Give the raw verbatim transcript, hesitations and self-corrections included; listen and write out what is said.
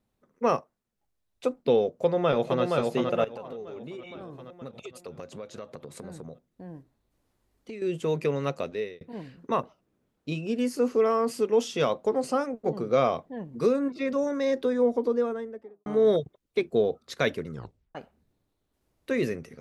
まあ、ちょっとこの前お話しさせていただいた通り、まあ、ドイツとバチバチだったと、そもそも。うんうん、っていう状況の中で、うん、まあ、イギリス、フランス、ロシア、このさん国が軍事同盟というほどではないんだけれども、結構近い距離にある、はい、という前提が